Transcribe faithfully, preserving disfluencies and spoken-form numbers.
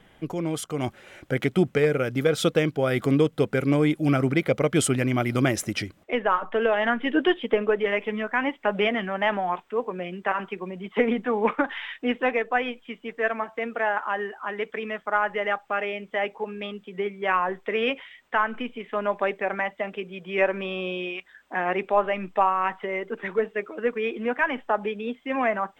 conoscono, perché tu per diverso tempo hai condotto per noi una rubrica proprio sugli animali domestici. Esatto, allora innanzitutto ci tengo a dire che il mio cane sta bene, non è morto come in tanti, come dicevi tu, visto che poi ci si ferma sempre al, alle prime frasi, alle apparenze, ai commenti degli altri. Tanti si sono poi permessi anche di dirmi eh, riposa in pace, tutte queste cose qui. Il mio cane sta benissimo, è in